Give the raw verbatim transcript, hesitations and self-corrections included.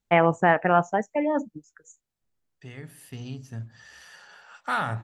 Ela, só- ela só escolheu as músicas. Perfeita. Ah,